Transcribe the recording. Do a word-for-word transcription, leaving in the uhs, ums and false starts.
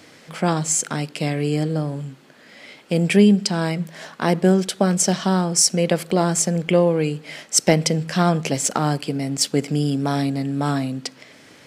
cross I carry alone. In dreamtime, I built once a house made of glass and glory, spent in countless arguments with me, mine, and mind.